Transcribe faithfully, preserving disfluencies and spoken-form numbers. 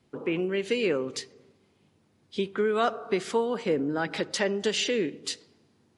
been revealed. He grew up before him like a tender shoot,